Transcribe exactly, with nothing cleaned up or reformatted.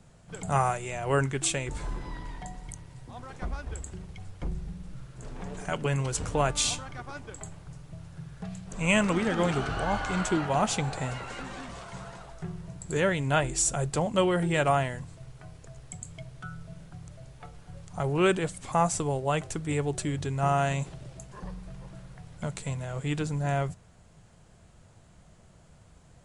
Ah, yeah, we're in good shape. That win was clutch. And we are going to walk into Washington. Very nice. I don't know where he had iron. I would, if possible, like to be able to deny... Okay, no, he doesn't have...